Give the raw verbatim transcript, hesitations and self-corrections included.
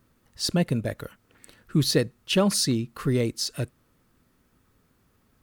Schmeckenbecker, who said Chelsea creates a